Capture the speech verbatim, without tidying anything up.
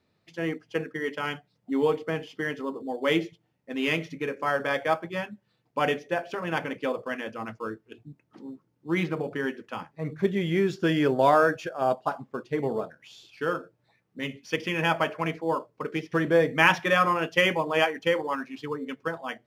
extended period of time, you will experience a little bit more waste and the angst to get it fired back up again. But it's certainly not going to kill the printheads on it for reasonable periods of time. And could you use the large uh, platen for table runners? Sure. I mean, sixteen and a half by twenty-four. Put a piece. Pretty big. Mask it out on a table and lay out your table runners. You see what you can print like.